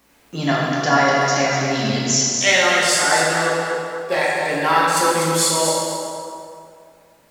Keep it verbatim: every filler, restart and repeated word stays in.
you know, the diet that Taylor needs. And on a side note, that the non-sodium salt